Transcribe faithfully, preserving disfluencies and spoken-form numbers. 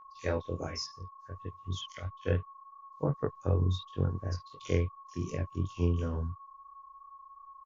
jail devices have been constructed or proposed to investigate the epigenome.